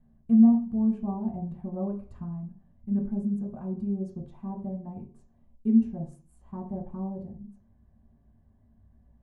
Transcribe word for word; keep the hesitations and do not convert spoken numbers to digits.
In that bourgeois and heroic time, in the presence of ideas which had their knights, interests had their paladins,